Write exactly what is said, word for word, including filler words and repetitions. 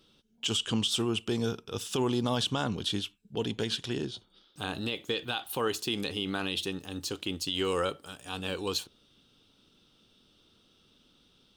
just comes through as being a, a thoroughly nice man, which is what he basically is. Uh, Nick, that, that Forest team that he managed and, and took into Europe, I know it was